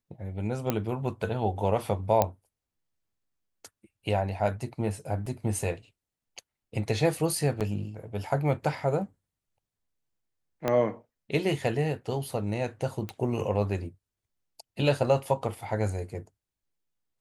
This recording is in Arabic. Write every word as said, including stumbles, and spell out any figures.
يعني بالنسبة اللي بيربط التاريخ والجغرافيا ببعض، يعني هديك مس... هديك مثال. انت شايف روسيا بال... بالحجم بتاعها ده، اه. ايه اللي يخليها توصل ان هي تاخد كل الاراضي دي؟ ايه اللي خلاها تفكر في حاجة زي كده؟